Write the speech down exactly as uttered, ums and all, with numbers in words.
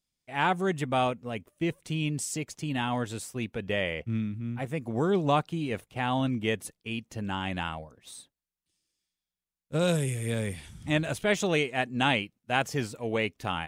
average about like fifteen, sixteen hours of sleep a day. Mm-hmm. I think we're lucky if Callan gets eight to nine hours. Ay, ay, ay. And especially at night, that's his awake time.